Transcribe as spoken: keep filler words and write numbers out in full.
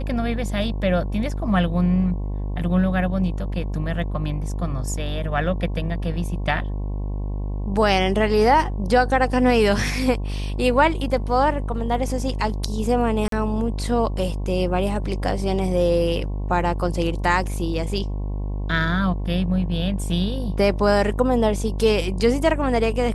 que no vives ahí, pero ¿tienes como algún, algún lugar bonito que tú me recomiendes conocer o algo que tenga que visitar? Bueno, en realidad yo a Caracas no he ido. Igual, y te puedo recomendar, eso sí, aquí se manejan mucho, este, varias aplicaciones de para conseguir taxi y así. Ah, ok, muy bien, sí. Te puedo recomendar, sí que, yo sí te recomendaría que